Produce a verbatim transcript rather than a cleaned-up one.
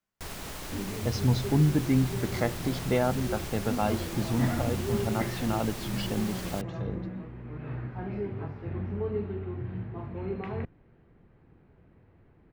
Es muss unbedingt bekräftigt werden, dass der Bereich Gesundheit unter nationale Zuständigkeit fällt.